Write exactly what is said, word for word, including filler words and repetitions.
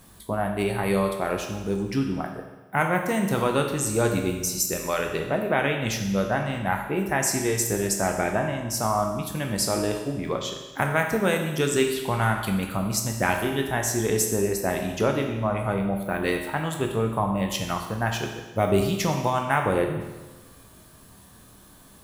کننده حیات براشون به وجود اومده. البته انتقادات زیادی به این سیستم وارده، ولی برای نشون دادن نحوه تاثیر استرس در بدن انسان میتونه مثال خوبی باشه. البته باید اینجا ذکر کنم که مکانیسم دقیق تاثیر استرس در ایجاد بیماری‌های مختلف هنوز به طور کامل شناخته نشده و به هیچ عنوان نباید